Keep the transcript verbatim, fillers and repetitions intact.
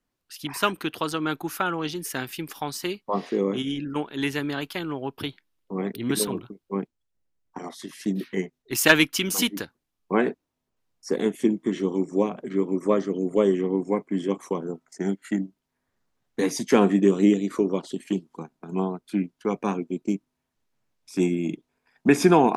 Parce qu'il me semble que Trois hommes et un couffin, à l'origine, c'est un film français. Français ouais. Et ils l'ont, les Américains l'ont repris. Ouais, il me semble. Ouais. Alors, ce film est... Et c'est avec Tim Seat. Ouais. C'est un film que je revois, je revois, je revois et je revois plusieurs fois. Donc, c'est un film... Ben, si tu as envie de rire, il faut voir ce film, quoi. Vraiment, tu tu vas pas regretter. C'est... Mais sinon,